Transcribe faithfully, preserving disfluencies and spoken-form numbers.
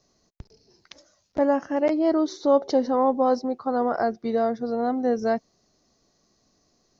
بالاخره یه روز صبح چشامو باز می‌کنم و از بیدار شدنم لذت می‌برم.